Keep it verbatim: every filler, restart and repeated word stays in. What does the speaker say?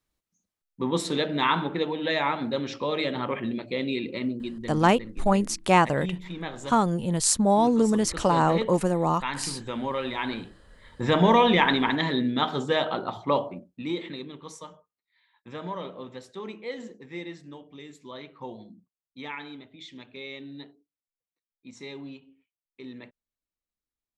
بيبص لابن عمه كده بيقول لا يا عم ده مش قاري، أنا هروح لمكاني الآمن جدا. The light points gathered hung in a small luminous cloud over the rocks. تعال نشوف the moral يعني إيه. The moral يعني معناها المغزى الأخلاقي. ليه إحنا جايبين القصة؟ The moral of the story is there is no place like home. يعني مفيش مكان يساوي المكان